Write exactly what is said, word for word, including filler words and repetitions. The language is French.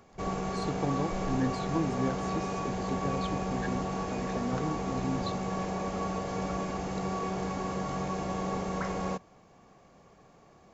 Cependant, il mène souvent des exercices et des opérations conjointes avec la marine et les nations.